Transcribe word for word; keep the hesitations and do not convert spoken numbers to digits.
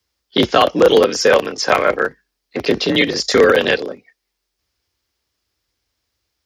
He thought little of his ailments, however, and continued his tour in Italy.